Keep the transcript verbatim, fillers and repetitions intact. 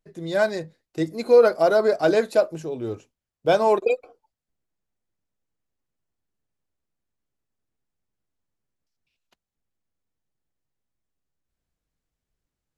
ettim. Yani teknik olarak araba alev çarpmış oluyor. Ben orada